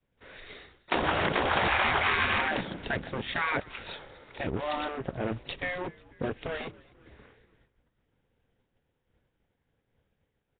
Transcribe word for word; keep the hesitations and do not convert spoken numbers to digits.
Take some shots. Hit one out of two or three.